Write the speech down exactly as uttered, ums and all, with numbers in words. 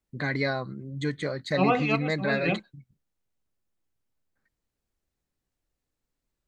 गाड़ियां जो च- चली समझ थी गया, मैं जिनमें समझ ड्राइवर गया। की।